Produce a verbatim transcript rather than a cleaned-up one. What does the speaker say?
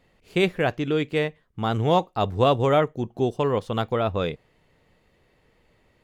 শেষ ৰাতিলৈকে মানুহক আঁভুৱা ভৰাৰ কূট-কৌশল ৰচনা কৰা হয়